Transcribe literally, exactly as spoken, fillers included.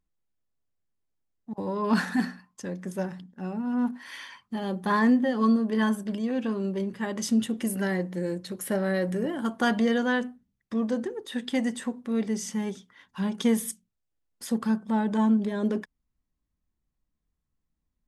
O! Çok güzel. A! Ya, ben de onu biraz biliyorum. Benim kardeşim çok izlerdi, çok severdi. Hatta bir aralar burada değil mi, Türkiye'de çok böyle şey, herkes sokaklardan bir anda